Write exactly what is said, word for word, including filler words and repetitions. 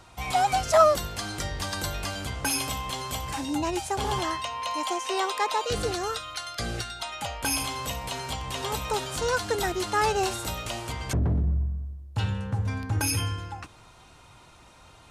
うでしょう。雷様は優しいお方ですよ。もっと強くなりたいです。